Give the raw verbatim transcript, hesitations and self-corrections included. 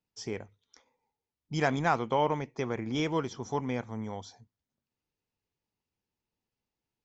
sera. Di laminato d'oro metteva in rilievo le sue forme armoniose.